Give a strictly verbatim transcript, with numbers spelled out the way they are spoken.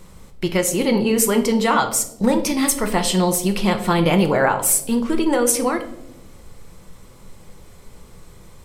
Because you didn't use LinkedIn Jobs. LinkedIn has professionals you can't find anywhere else, including those who aren't